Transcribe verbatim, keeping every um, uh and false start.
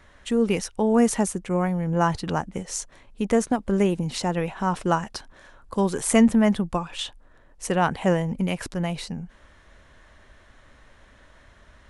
Julius always has the drawing room lighted like this. He does not believe in shadowy half-light, calls it sentimental bosh, said Aunt Helen in explanation.